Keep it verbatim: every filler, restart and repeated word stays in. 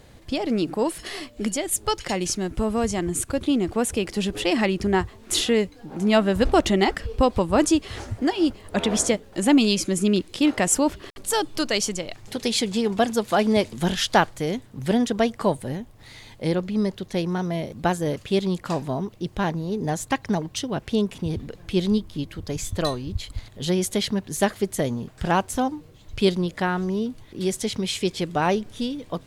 Pierników, gdzie spotkaliśmy powodzian z Kotliny Kłodzkiej, którzy przyjechali tu na trzydniowy wypoczynek po powodzi. No i oczywiście zamieniliśmy z nimi kilka słów. Co tutaj się dzieje? Tutaj się dzieją bardzo fajne warsztaty, wręcz bajkowe. Robimy tutaj, mamy bazę piernikową i pani nas tak nauczyła pięknie pierniki tutaj stroić, że jesteśmy zachwyceni pracą, piernikami. Jesteśmy w świecie bajki. Od